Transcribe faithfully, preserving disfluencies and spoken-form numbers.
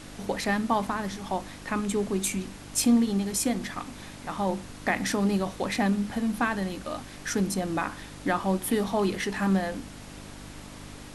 火山爆发的时候，他们就会去亲历那个现场，然后感受那个火山喷发的那个瞬间吧。然后最后也是他们